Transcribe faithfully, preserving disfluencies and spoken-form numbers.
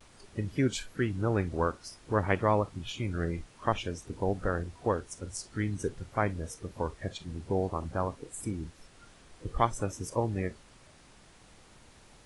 in huge free milling works where hydraulic machinery crushes the gold-bearing quartz and screens it to fineness before catching the gold on delicate seeds, the process is only a